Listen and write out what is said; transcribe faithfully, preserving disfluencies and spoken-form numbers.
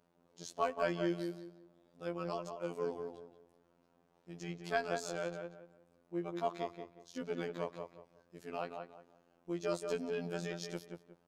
Despite their youth, they were not overawed. Indeed, Kenner said, "We were cocky, stupidly cocky, if you like. We just didn't envisage to